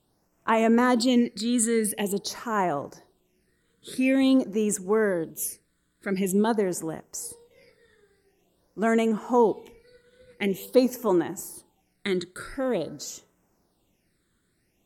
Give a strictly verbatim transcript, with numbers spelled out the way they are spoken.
I imagine Jesus as a child hearing these words from his mother's lips, learning hope and faithfulness and courage.